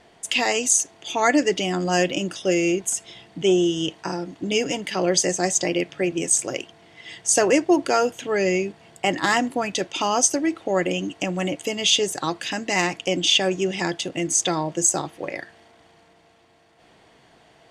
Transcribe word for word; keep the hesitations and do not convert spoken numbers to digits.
this case, part of the download includes the um, new in colors, as I stated previously. So it will go through, and I'm going to pause the recording, and when it finishes I'll come back and show you how to install the software.